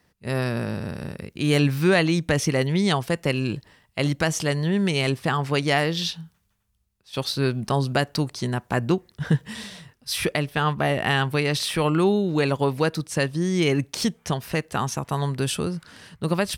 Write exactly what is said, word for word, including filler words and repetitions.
Euh, et elle veut aller y passer la nuit. Et en fait, elle, elle y passe la nuit, mais elle fait un voyage sur ce, dans ce bateau qui n'a pas d'eau. Elle fait un, un voyage sur l'eau où elle revoit toute sa vie et elle quitte en fait un certain nombre de choses. Donc en fait, je,